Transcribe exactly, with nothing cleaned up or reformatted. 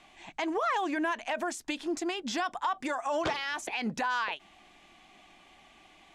And while you're not ever speaking to me, jump up your own ass and die.